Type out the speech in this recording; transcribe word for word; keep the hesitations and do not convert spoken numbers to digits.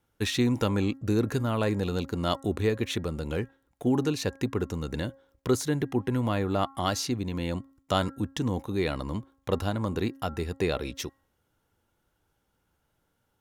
റഷ്യയും തമ്മിൽ ദീർഘനാളായി നിലനിൽക്കുന്ന ഉഭയകക്ഷി ബന്ധങ്ങൾ കൂടുതൽ ശക്തിപ്പെടുത്തുന്നതിന് പ്രസിഡന്റ് പുട്ടിനുമായുള്ള ആശയവിനിമയം താൻ ഉറ്റുനോക്കുകയാണെന്നും പ്രധാനമന്ത്രി അദ്ദേഹത്തെ അറിയിച്ചു.